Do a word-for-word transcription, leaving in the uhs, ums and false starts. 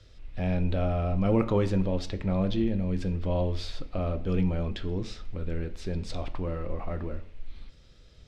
And uh, my work always involves technology and always involves uh, building my own tools, whether it's in software or hardware.